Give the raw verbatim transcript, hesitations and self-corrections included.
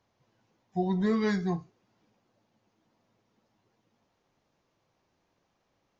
Pour deux raisons.